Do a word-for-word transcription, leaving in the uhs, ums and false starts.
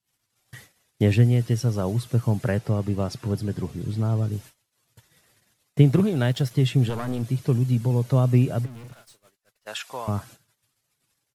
Neženiete sa za úspechom preto, aby vás, povedzme, druhí uznávali? Tým druhým najčastejším želaním týchto ľudí bolo to, aby, aby nepracovali tak ťažko a